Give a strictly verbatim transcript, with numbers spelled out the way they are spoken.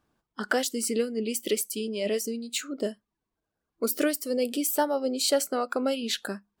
А каждый зеленый лист растения разве не чудо? Устройство ноги самого несчастного комаришка,